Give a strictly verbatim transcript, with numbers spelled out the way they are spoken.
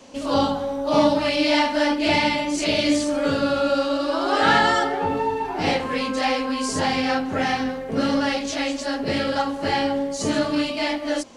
For all we ever get is cruel. Every day we say a prayer. Will they change the bill of fare? Still we get the